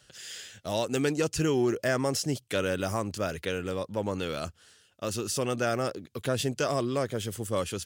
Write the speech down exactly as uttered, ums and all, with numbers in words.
Ja, nej men jag tror, är man snickare eller hantverkare eller vad, vad man nu är, alltså sådana där, och kanske inte alla kanske får för sig att